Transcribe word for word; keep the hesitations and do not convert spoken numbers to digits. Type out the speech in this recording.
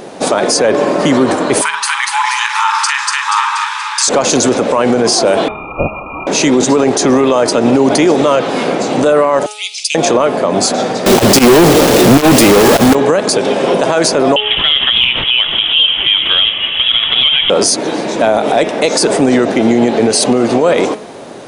in fact said he would discussions with the Prime Minister. She was willing to rule out a no deal. Now, there are potential outcomes: a deal, no deal, and no Brexit. The House had an does uh, exit from the European Union in a smooth way.